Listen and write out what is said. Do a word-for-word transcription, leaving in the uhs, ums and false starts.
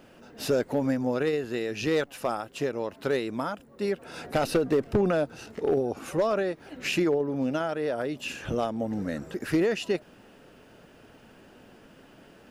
să comemoreze jertfa celor trei martiri, ca să depună o floare și o lumânare aici la monument. Firește,